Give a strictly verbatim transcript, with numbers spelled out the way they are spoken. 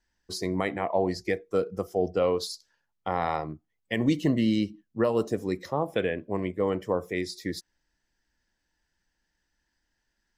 dosing might not always get the, the full dose. Um, and we can be relatively confident when we go into our phase two